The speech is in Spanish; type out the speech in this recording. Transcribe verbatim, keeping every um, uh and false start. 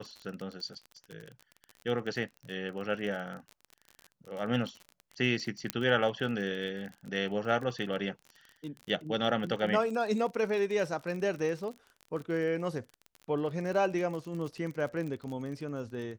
entonces este, yo creo que sí, eh, borraría, o al menos sí, si, si tuviera la opción de, de borrarlo, sí lo haría. Y, ya, bueno, ahora me toca a mí. No, y no, y no preferirías aprender de eso, porque no sé, por lo general, digamos, uno siempre aprende, como mencionas, de,